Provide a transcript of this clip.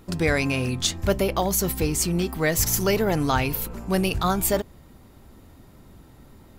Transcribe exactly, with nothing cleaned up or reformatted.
childbearing age, but they also face unique risks later in life when the onset